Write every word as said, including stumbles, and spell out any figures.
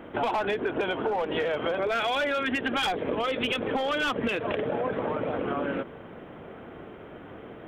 Fan, inte telefonjävel. Oj, vad vi sitter fast. Oj, vi kan ta i vattnet.